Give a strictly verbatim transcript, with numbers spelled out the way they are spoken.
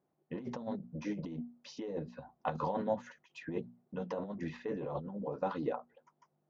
L'étendue des pièves a grandement fluctué, notamment du fait de leur nombre variable.